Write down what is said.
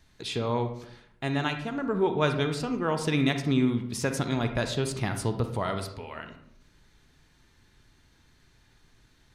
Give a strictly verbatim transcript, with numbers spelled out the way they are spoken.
show. And then I can't remember who it was, but there was some girl sitting next to me who said something like, that show's canceled before I was born.